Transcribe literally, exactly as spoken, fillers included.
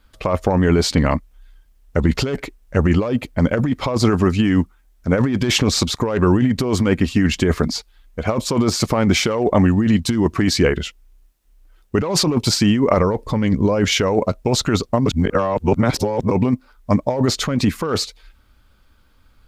platform you're listening on. Every click, every like, and every positive review, and every additional subscriber really does make a huge difference. It helps others to find the show, and we really do appreciate it. We'd also love to see you at our upcoming live show at Buskers on Dublin on August twenty-first.